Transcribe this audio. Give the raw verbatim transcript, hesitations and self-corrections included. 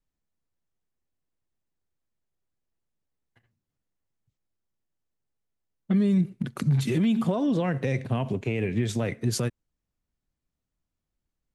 I mean, I mean, clothes aren't that complicated. Just like it's like